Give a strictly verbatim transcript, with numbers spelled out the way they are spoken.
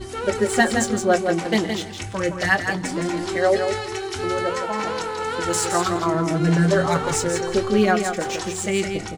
but the sentence was left unfinished, for at that instant the herald blew the clock, with the strong arm of another officer quickly outstretched to save him.